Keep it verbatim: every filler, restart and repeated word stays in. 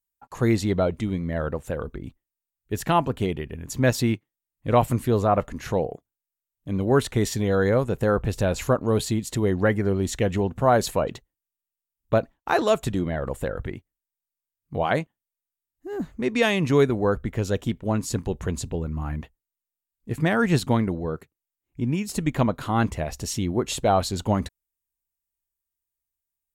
crazy about doing marital therapy. It's complicated and it's messy. It often feels out of control. In the worst-case scenario, the therapist has front-row seats to a regularly scheduled prize fight. But I love to do marital therapy. Why? Eh, maybe I enjoy the work because I keep one simple principle in mind. If marriage is going to work, it needs to become a contest to see which spouse is going to